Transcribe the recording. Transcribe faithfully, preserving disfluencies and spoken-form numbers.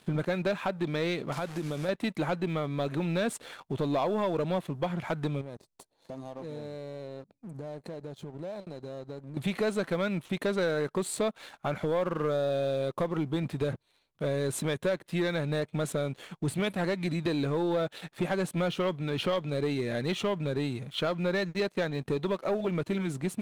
في المكان ده لحد ما ايه لحد ما ماتت، لحد ما ما جم ناس وطلعوها ورموها في البحر لحد ما ماتت. يا نهار ابيض. آه، ده ك- ده شغلانه، ده ده في كذا كمان، في كذا قصه عن حوار آه، قبر البنت ده. آه، سمعتها كتير انا هناك مثلا، وسمعت حاجات جديده اللي هو في حاجه اسمها شعب شعب ناريه. يعني ايه شعب ناريه؟ شعب ناريه ديت يعني انت يا دوبك اول ما تلمس جسم